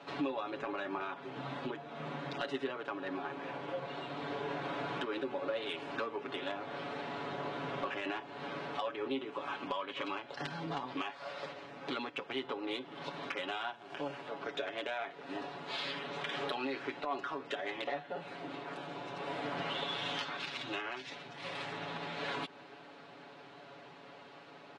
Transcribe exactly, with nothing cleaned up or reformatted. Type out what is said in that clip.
เมื่อวานไปทำอะไรมาเมื่ออาทิตย์ที่แล้วไปทำอะไรมาตัวเองต้องบอกได้เองโดยปกติแล้วโอเคนะเอาเดี๋ยวนี้ดีกว่าเบาเลยใช่ไหมเบาไหมเรามาจบไปที่ตรงนี้โอเคนะต้องเข้าใจให้ได้ตรงนี้คือต้องเข้าใจให้ได้นะ